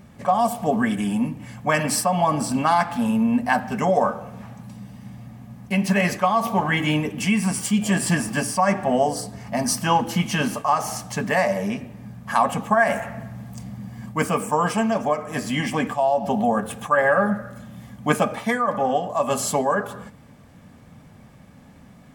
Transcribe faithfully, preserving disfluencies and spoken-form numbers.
Gospel reading when someone's knocking at the door. In today's gospel reading, Jesus teaches his disciples and still teaches us today how to pray. With a version of what is usually called the Lord's Prayer, with a parable of a sort